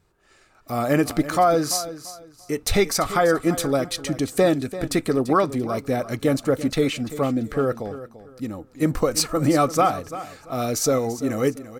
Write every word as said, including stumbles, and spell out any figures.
Uh, and it's because it takes a higher intellect to defend a particular worldview like that against refutation from empirical, you know, inputs from the outside. Uh, so, you know, it,